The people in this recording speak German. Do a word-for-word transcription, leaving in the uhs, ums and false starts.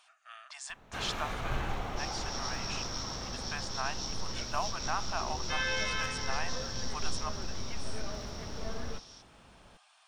Die siebte Staffel Next Generation, Deep Space Nine lief und ich glaube nachher auch nach Deep Space Nine, wo das noch lief,